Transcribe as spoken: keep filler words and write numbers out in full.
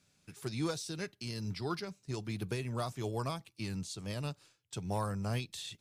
For the U S Senate in Georgia, he'll be debating Raphael Warnock in Savannah tomorrow night.